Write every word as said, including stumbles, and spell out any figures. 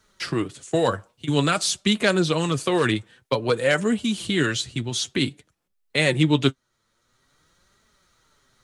truth. Four, he will not speak on his own authority, but whatever he hears, he will speak, and he will declare